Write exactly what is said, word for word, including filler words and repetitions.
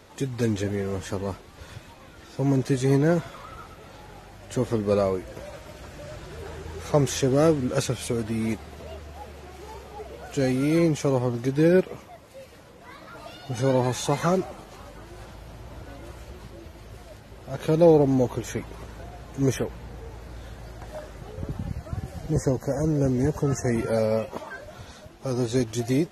جدا جميل ما شاء الله. ثم تجي هنا تشوف البلاوي، خمس شباب للأسف سعوديين جايين شرفوا القدر وشرفوا الصحن، أكلوا ورموا كل شيء، مشوا مشوا كأن لم يكن شيئا. هذا زيت جديد